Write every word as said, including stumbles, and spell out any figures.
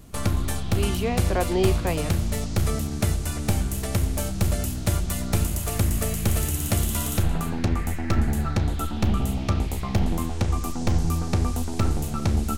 Приезжают в родные края.